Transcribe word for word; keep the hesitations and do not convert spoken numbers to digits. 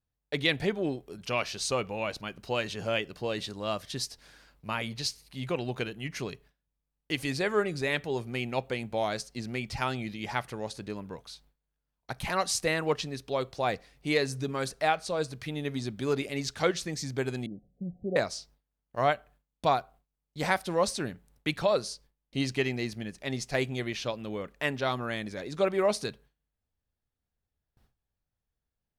again, people, Josh, are so biased, mate. The players you hate, the players you love. Just, mate, you just you got to look at it neutrally. If there's ever an example of me not being biased, is me telling you that you have to roster Dylan Brooks. I cannot stand watching this bloke play. He has the most outsized opinion of his ability, and his coach thinks he's better than you. Yes, all right? But you have to roster him because he's getting these minutes, and he's taking every shot in the world, and Ja Morant is out. He's got to be rostered.